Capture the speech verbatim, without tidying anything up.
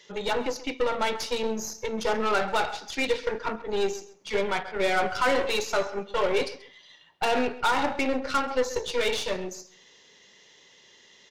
the youngest people on my teams in general. I've worked for three different companies during my career. I'm currently self-employed. Um, I have been in countless situations